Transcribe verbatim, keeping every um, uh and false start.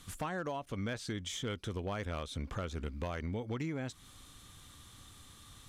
fired off a message uh, to the White House and President Biden. What, what do you ask?